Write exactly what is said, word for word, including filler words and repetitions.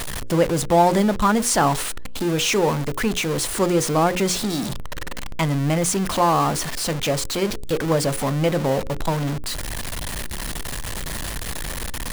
Though it was balled in upon itself, he was sure the creature was fully as large as he, and the menacing claws suggested it was a formidable opponent.